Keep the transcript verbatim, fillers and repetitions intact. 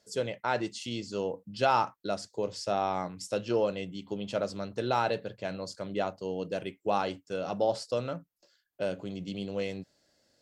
ha deciso già la scorsa stagione di cominciare a smantellare perché hanno scambiato Derrick White a Boston, eh, quindi diminuendo